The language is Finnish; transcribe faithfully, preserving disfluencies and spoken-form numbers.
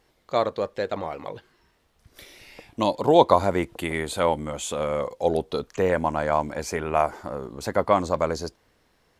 kauratuotteita maailmalle. No ruokahävikki, se on myös ö, ollut teemana ja esillä ö, sekä kansainvälisesti